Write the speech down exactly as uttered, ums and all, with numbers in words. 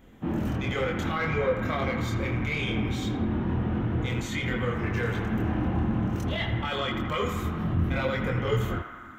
You go to Time Warp Comics and Games in Cedar Grove, New Jersey. Yeah. I like both, and I like them both for